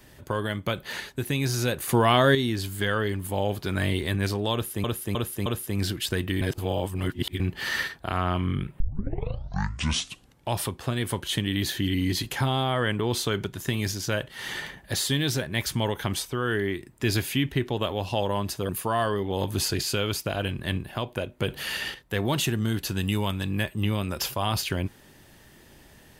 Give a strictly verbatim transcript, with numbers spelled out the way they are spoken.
program. But the thing is, is that Ferrari is very involved, and they and there's a lot of things, a lot of things, a lot of things, a lot of things which they do involve, and you can um, just offer plenty of opportunities for you to use your car. And also, but the thing is, is that as soon as that next model comes through, there's a few people that will hold on to their Ferrari will obviously service that and, and help that, but they want you to move to the new one, the new one that's faster. And